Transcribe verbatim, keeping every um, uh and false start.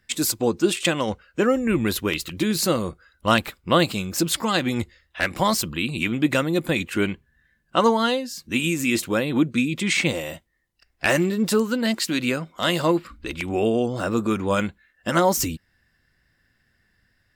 To support this channel, there are numerous ways to do so, like liking, subscribing, and possibly even becoming a patron. Otherwise, the easiest way would be to share. And until the next video, I hope that you all have a good one, and I'll see you.